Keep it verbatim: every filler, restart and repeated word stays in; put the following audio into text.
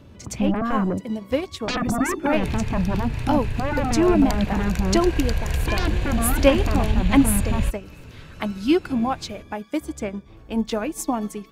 to take part in the virtual Christmas parade. Oh, but do remember, don't be a guest, stay home and stay safe. And you can watch it by visiting Enjoy Swansea